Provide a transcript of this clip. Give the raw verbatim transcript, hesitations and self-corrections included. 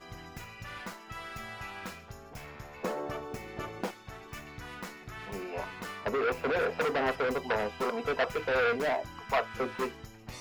Iya, tapi seru seru banget sih untuk bahas film itu, tapi kayaknya waktu